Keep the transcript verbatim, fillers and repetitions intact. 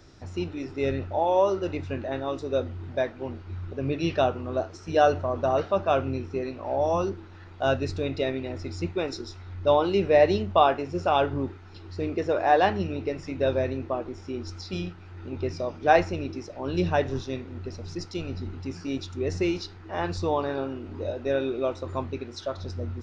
Acid is there in all the different, and also the backbone, the middle carbon or the C alpha, the alpha carbon is there in all uh, this twenty amino acid sequences. The only varying part is this R group. So in case of alanine, we can see the varying part is C H three. In case of glycine, it is only hydrogen. In case of cysteine, it is C H two S H, and so on and on. There are lots of complicated structures like this.